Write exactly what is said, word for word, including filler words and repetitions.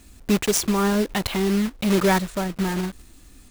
Beatrice smiled at him in a gratified manner.